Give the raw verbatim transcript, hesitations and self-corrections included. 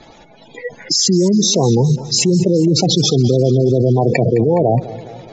Sion Sono siempre usa su sombrero negro de marca Rebora